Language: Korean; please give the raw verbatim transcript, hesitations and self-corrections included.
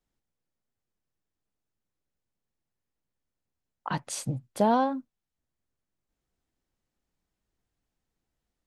아, 진짜?